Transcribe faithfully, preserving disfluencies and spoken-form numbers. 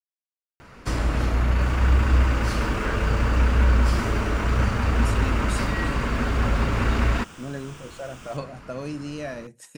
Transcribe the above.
No le gusta usar hasta, hasta hoy día este,